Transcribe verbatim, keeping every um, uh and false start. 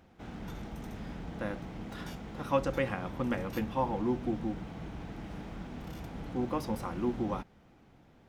แต่ถ้าเขาจะไปหาคนใหม่มาเป็นพ่อของลูกกูกูกูก็สงสารลูกกูอะ